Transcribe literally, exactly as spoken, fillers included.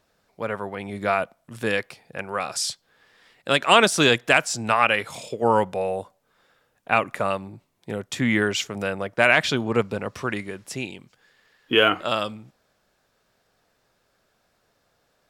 whatever wing you got, Vic and Russ. And like, honestly, like that's not a horrible outcome, you know, two years from then. Like that actually would have been a pretty good team. Yeah. Um,